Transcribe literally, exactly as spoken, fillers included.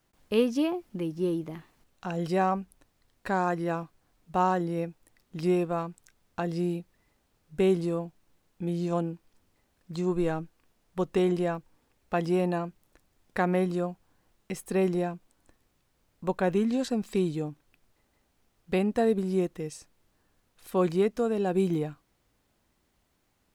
Elle de Lleida. Allá, calla, valle, lleva, allí, bello, millón, lluvia, botella, ballena, camello, estrella, bocadillo sencillo, venta de billetes, folleto de la villa.